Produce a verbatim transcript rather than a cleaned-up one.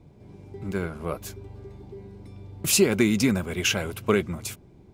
Да вот. Все до единого решают прыгнуть